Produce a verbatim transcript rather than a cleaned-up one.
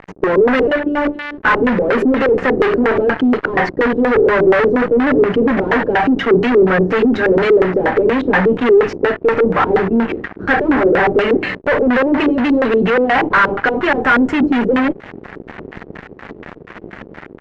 मतलब आपने बॉयज में तो ऐसा देखा होगा कि आजकल जो बॉयज होते हैं उनके भी बाल काफी छोटी उम्र से ही झड़ने लग जाते हैं, शादी की एज तक के तो बाल भी खत्म हो जाते हैं। तो उन लोगों के लिए भी ये वीडियो है, आप काफी आसान सी चीजें हैं।